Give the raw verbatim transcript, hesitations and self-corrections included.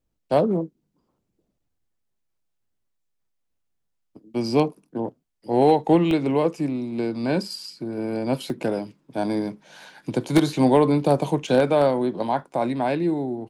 أيوه. بالضبط آه. وهو كل دلوقتي ال الناس آآ نفس الكلام، يعني أنت بتدرس لمجرد إن أنت هتاخد شهادة ويبقى معاك تعليم عالي و